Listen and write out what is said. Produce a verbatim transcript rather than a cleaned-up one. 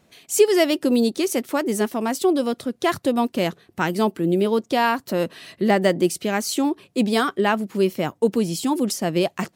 Si vous avez communiqué cette fois des informations de votre carte bancaire, par exemple le numéro de carte, la date d'expiration, eh bien là, vous pouvez faire opposition, vous le savez, à